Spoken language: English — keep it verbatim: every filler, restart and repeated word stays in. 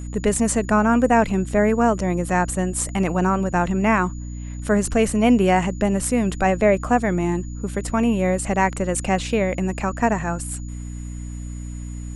The business had gone on without him very well during his absence, and it went on without him now, for his place in India had been assumed by a very clever man who for twenty years had acted as cashier in the Calcutta house.